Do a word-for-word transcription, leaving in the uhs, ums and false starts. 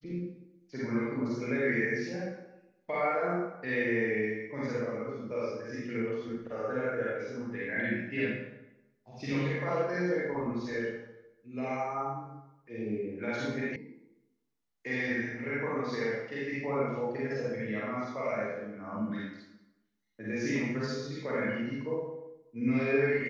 y según lo que muestra la evidencia, para eh, conservar los resultados, es decir, que los resultados de la terapia se mantengan en el tiempo, Ok, sino que parte de reconocer la, eh, la subjetividad es reconocer qué tipo de enfoque le serviría más para determinado momento. Es decir, un proceso psicoanalítico no debería